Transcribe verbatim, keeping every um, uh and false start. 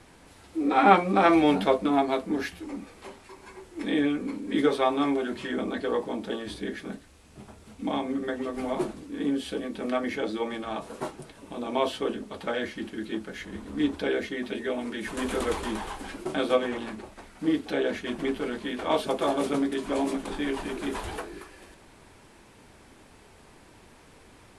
Nem, nem mondhatnám, hát most én igazán nem vagyok híve ennek a rokontenyésztésnek. Ma, meg, meg ma én szerintem nem is ez dominál, hanem az, hogy a teljesítő képesség. Mit teljesít egy galamb és mit örökít, ez a lényeg. Mit teljesít, mit örökít, az határozza meg egy galambnak az értékét.